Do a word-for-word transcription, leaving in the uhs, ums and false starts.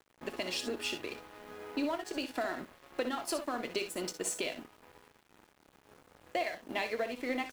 the finished loop should be. You want it to be firm, but not so firm it digs into the skin. There, now you're ready for your next